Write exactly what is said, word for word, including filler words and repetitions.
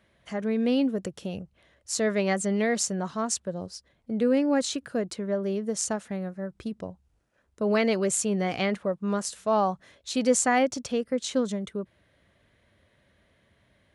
had remained with the king, serving as a nurse in the hospitals and doing what she could to relieve the suffering of her people. But when it was seen that Antwerp must fall, she decided to take her children to a